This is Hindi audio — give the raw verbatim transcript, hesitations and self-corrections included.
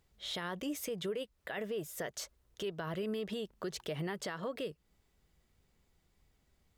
शादी से जुड़े कड़वे सच के बारे में भी कुछ कहना चाहोगे?